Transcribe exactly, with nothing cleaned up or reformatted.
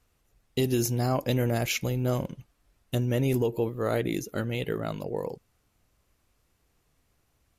It is now internationally known, and many local varieties are made around the world.